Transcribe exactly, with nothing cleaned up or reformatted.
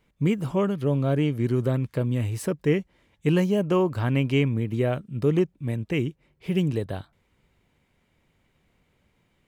ᱢᱤᱫᱦᱚᱲ ᱨᱚᱝᱟᱹᱨᱤ ᱵᱤᱨᱩᱫᱟᱱ ᱠᱟᱹᱢᱤᱭᱟᱹ ᱦᱤᱥᱟᱹᱵᱛᱮ, ᱤᱞᱟᱭᱭᱟ ᱫᱚ ᱜᱷᱟᱱᱮᱜᱮ ᱢᱤᱰᱤᱭᱟ ᱫᱚᱞᱤᱛ ᱢᱮᱱᱛᱮᱭ ᱦᱤᱲᱤᱧ ᱞᱮᱫᱟ ᱾